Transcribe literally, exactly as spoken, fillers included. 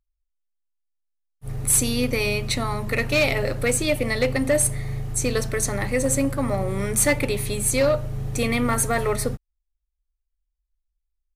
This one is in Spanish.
Sí, de hecho, creo que, eh, pues sí, a final de cuentas, si los personajes hacen como un sacrificio, tiene más valor su